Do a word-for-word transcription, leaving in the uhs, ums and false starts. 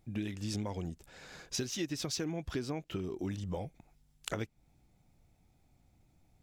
de l'église maronite. Celle-ci est essentiellement présente au Liban, avec